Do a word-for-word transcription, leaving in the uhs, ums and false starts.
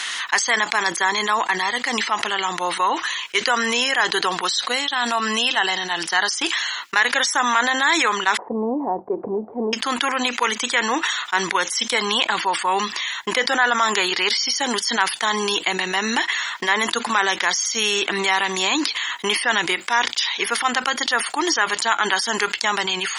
Asaina-panajany ianao anaraka ny fampalalam-baovao eto amin'ny Radio Don Bosco rahanao amin'ny lalaina Naljara sy marika samy manana eo amin'ny lafiny teknika ny tontolon'ny politika no anboatsika ny vaovao. Ny teto Analamanga irery sisa no tsy navitan'ny M M M na ny antoko malagasy miara-miainga ny fiona be paritra efa fantapatatra avokoa ny zavatra andrasandreo mpikambana eny